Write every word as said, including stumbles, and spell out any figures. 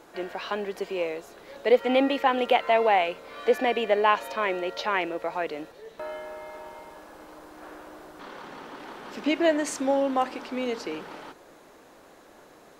for hundreds of years, but if the NIMBY family get their way, this may be the last time they chime over Howden. For people in this small market community,